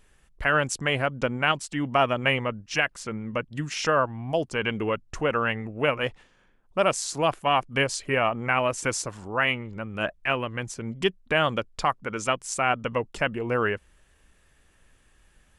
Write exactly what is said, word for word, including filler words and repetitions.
Parents may have denounced you by the name of Jackson, but you sure molted into a twittering Willie. Let us slough off this here analysis of rain and the elements and get down to talk that is outside the vocabulary of